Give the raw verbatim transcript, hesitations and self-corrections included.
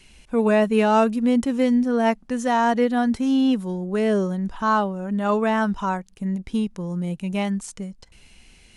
For where the argument of intellect is added unto evil will and power, no rampart can the people make against it.